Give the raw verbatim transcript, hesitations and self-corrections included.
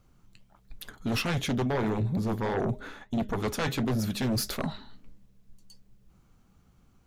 "Ruszajcie do boju!" zawołał. "I nie powracajcie bez zwycięstwa!"